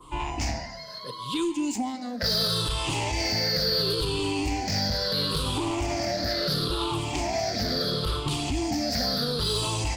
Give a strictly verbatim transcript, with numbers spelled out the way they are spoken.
You just wanna work.